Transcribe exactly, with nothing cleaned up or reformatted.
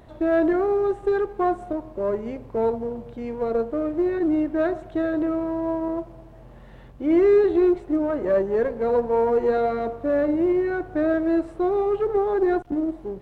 Kelius ir pasuko į kolūkį Varduvienį ves keliu. Įžingsniuoja ir galvoja apie jį, apie visus žmonės mūsų